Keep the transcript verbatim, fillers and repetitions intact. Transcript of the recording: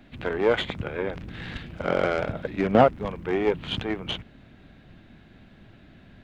there yesterday, and uh, you're not going to be at the Stevenson